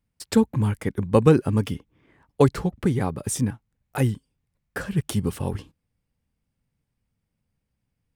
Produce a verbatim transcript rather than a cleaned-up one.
Stock market ꯕꯕꯜ ꯑꯃꯒꯤ ꯑꯣꯏꯊꯣꯛꯄ ꯌꯥꯕ ꯑꯁꯤꯅ ꯑꯩ ꯈꯔ ꯀꯤꯕ ꯐꯥꯎꯏ꯫